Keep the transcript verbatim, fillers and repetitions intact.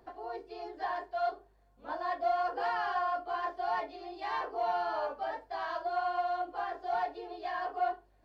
Пустим за стол молодого, посадим его, под столом посадим его.